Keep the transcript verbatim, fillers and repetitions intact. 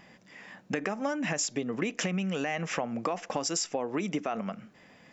The government has been reclaiming land from golf courses for redevelopment.